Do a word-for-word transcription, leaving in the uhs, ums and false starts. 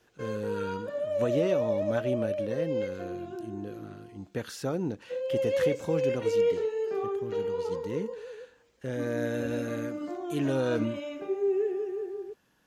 euh, voyaient en Marie-Madeleine euh, une, une personne qui était très proche de leurs idées. Très proche de leurs idées. Euh, et le...